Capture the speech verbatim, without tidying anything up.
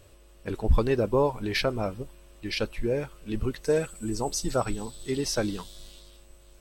Elle comprenait d'abord les Chamaves, les Chatuers, les Bructères, les Ampsivariens et les Saliens.